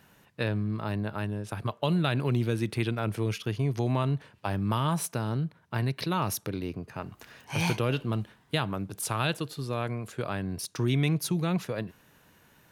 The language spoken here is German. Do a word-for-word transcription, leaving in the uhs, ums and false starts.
ähm, eine, eine, sag ich mal, Online-Universität in Anführungsstrichen, wo man bei Mastern eine Class belegen kann. Das Hä? bedeutet, man, ja, man bezahlt sozusagen für einen Streaming-Zugang, für ein